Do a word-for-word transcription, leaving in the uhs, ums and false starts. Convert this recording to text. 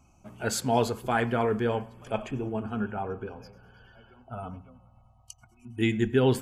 as small as a five dollar bill up to the one hundred dollar bills. Um, the, the bills